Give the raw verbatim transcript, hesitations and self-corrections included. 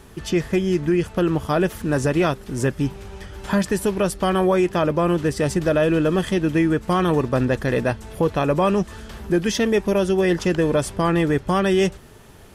چې خې دوی خپل مخالف نظریات ځپي. هشت صبح رسپانه وايي طالبانو د سیاسي دلایلو لمخې د دوی وپانه وربنده کړې ده، خو طالبانو د دوشنبه پر ورځ ویل چې د ورسپانه وپانه یې